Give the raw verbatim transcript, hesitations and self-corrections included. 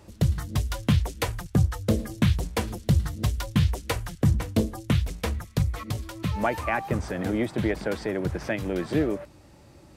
Mike Atkinson, who used to be associated with the Saint Louis Zoo,